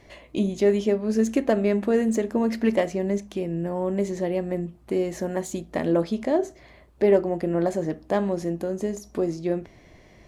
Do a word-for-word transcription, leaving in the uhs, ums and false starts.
Y yo dije, pues es que también pueden ser como explicaciones que no necesariamente son así tan lógicas, pero como que no las aceptamos. Entonces, pues yo